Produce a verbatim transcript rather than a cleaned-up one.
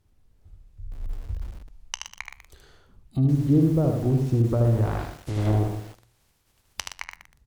Mungkin ba busi baya mo.